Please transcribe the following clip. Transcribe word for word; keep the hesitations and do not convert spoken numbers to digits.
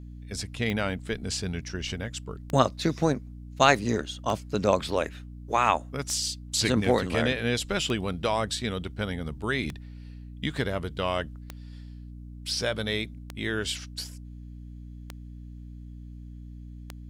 as a canine fitness and nutrition expert? Well, two point five years off the dog's life. Wow. That's significant. And especially when dogs, you know, depending on the breed, you could have a dog seven, eight years